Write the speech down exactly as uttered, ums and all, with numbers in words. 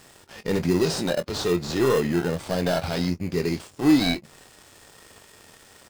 And if you listen to episode zero, you're going to find out how you can get a free